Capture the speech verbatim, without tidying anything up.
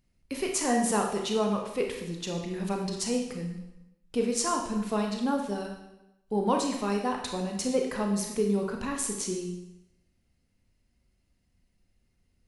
If it turns out that you are not fit for the job you have undertaken, give it up and find another, or modify that one until it comes within your capacity.